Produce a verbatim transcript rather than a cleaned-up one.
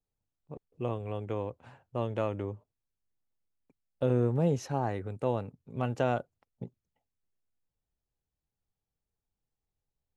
ลองลองดูลองเดาดูเออไม่ใช่คุณต้นมันจะ